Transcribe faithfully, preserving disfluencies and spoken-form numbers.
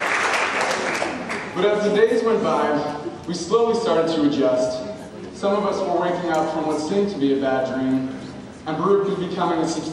But as the days went by, we slowly started to adjust. Some of us were waking up from what seemed to be a bad dream, and Baruch was becoming a substantial